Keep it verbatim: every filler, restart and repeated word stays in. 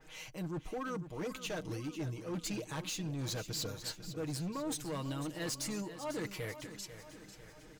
and reporter Brink Chudley in the O T Action News episodes. But he's most well known as two other characters.